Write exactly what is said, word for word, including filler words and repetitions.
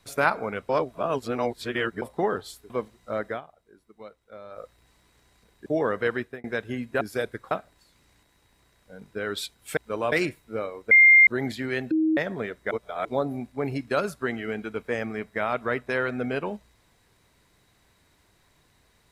that one. If oh, well, it's an old city, of course, of uh, God is the, what uh, the core of everything that He does is at the cross. And there's faith, the love of faith, though, that brings you into the family of God. One, when He does bring you into the family of God, right there in the middle,